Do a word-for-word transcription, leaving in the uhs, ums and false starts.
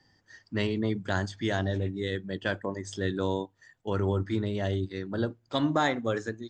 नई नई ब्रांच भी आने लगी है, मेट्राट्रॉनिक्स ले लो और और भी नहीं आई है, मतलब कंबाइंड वर्जन की